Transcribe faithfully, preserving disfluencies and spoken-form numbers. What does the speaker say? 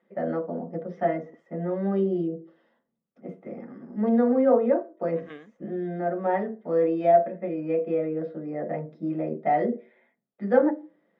¿no? Como que tú sabes, este, no muy, este, muy, no muy obvio, pues Ujú. normal, podría, preferiría que ella viva su vida tranquila y tal. De todas